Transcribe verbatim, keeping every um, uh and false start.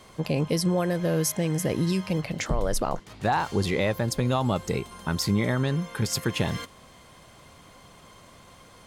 is one of those things that you can control as well. That was your A F N Spangdahlem update. I'm Senior Airman Christopher Chen.